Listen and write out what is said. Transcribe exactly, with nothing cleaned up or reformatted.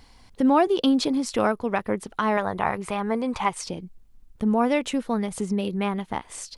The more the ancient historical records of Ireland are examined and tested, the more their truthfulness is made manifest.